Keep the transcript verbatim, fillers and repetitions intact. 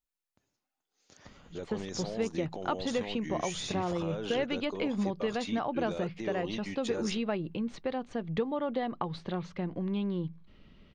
Cest po světě a především po Austrálii. To je vidět i v motivech na obrazech, které často využívají inspirace v domorodém australském umění.